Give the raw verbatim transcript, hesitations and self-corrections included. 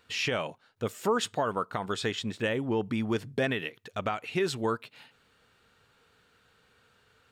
show. The first part of our conversation today will be with Benedict about his work